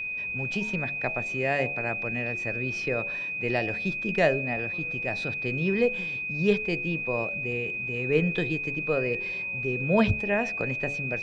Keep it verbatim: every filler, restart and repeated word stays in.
muchísimas capacidades para poner al servicio de la logística, de una logística sostenible, y este tipo de, de eventos y este tipo de, de muestras con estas inversiones